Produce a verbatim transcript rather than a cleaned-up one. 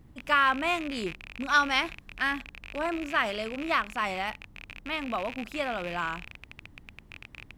กาแม่งดิมึงเอาไหมอ่ะกูให้มึงใส่เลยกูไม่อยากใส่แล้วแม่งบอกว่ากูเครียดตลอดเวลา